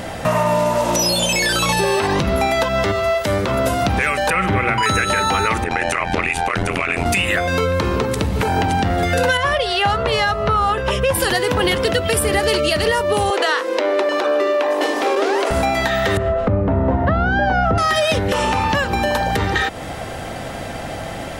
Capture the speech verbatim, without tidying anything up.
Te otorgo la medalla al valor de Metrópolis por tu valentía. Mario, mi amor, es hora de ponerte tu pecera del día de la boda.